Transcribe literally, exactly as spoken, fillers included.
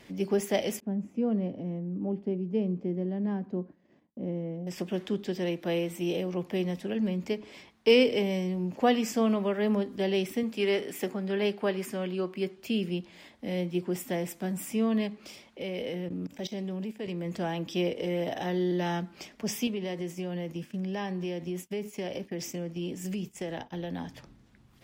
di questa espansione eh, molto evidente della NATO, eh, soprattutto tra i paesi europei naturalmente, e eh, quali sono, vorremmo da lei sentire, secondo lei, quali sono gli obiettivi eh, di questa espansione, eh, facendo un riferimento anche eh, alla possibile adesione di Finlandia, di Svezia e persino di Svizzera alla NATO.